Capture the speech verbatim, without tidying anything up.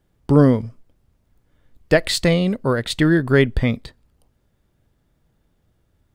Broom. Deck stain or exterior grade paint.